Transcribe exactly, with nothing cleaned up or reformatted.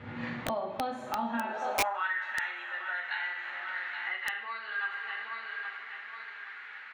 Oh, plus I'll have some more water tonight even, but I've, I've had more than enough, I've had more than enough.